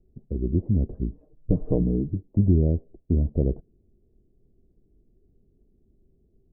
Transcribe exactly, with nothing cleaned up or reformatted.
Elle est dessinatrice, performeuse, vidéaste et installatrice.